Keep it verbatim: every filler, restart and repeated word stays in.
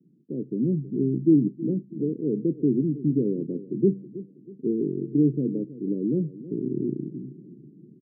Daha sonra e, geri gittiler ve orada projenin ikinci ayağı başladı. E, bireysel başvurularla e,